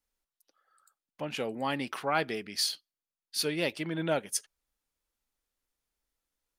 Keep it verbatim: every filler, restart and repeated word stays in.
Bunch of whiny crybabies. So yeah, give me the Nuggets.